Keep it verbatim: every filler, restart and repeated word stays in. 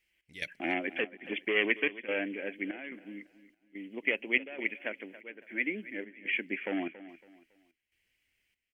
Yep. Uh, if people could just bear with us, and as we know, we, we look out the window, we just have to weather permitting, everything should be fine.